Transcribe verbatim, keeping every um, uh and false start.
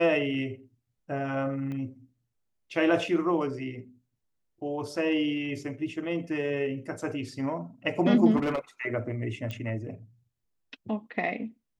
sei, um, c'hai la cirrosi o sei semplicemente incazzatissimo, è comunque mm-hmm. un problema di fegato in medicina cinese. Ok.